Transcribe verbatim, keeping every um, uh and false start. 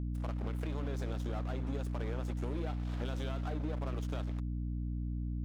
para comer frijoles, en la ciudad hay días para ir a la ciclovía, en la ciudad hay día para los clásicos.